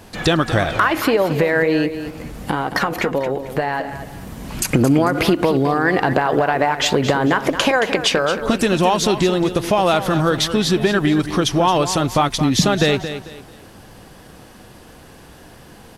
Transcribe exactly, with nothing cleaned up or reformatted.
Democrat. I feel very uh, comfortable that the more people learn about what I've actually done, not the caricature. Clinton is also dealing with the fallout from her exclusive interview with Chris Wallace on Fox News Sunday.